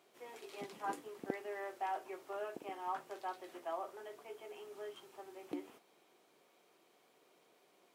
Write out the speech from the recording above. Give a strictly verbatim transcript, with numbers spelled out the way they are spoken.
In talking further about your book and also about the development of Pidgin English and some of the history